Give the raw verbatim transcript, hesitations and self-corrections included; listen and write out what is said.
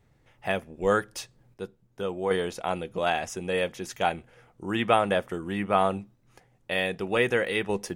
have worked the, the Warriors on the glass, and they have just gotten rebound after rebound. And the way they're able to